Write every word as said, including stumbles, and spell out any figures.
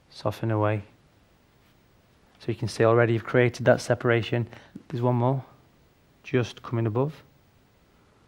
Soften away. So you can see already you've created that separation. There's one more, just coming above.